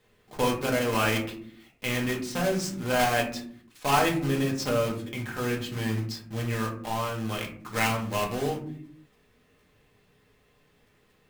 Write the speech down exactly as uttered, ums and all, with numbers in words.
quote that I like, and it says that five minutes of encouragement when you're on like ground level